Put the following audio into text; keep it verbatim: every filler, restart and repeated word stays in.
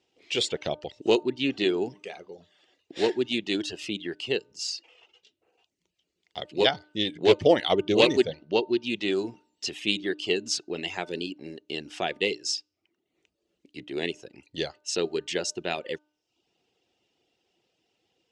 Just a couple. What would you do? Gaggle. What would you do to feed your kids? Uh, what, yeah, good what, point. I would do what anything. Would, what would you do to feed your kids when they haven't eaten in five days? You'd do anything. Yeah. So would just about every